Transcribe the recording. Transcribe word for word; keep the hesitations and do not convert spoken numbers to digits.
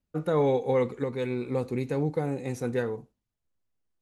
o, o lo, lo que el- los turistas buscan en Santiago.